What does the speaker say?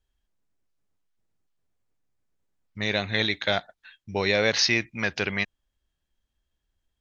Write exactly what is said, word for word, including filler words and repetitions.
Mira, Angélica, voy a ver si me termino